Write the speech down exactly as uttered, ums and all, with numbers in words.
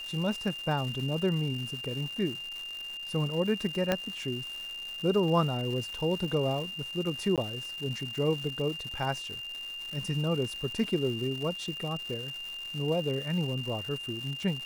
she must have found another means of getting food. So in order to get at the truth, Little One-Eye was told to go out with Little Two-Eyes when she drove the goat to pasture, and to notice particularly what she got there and whether anyone brought her food and drink.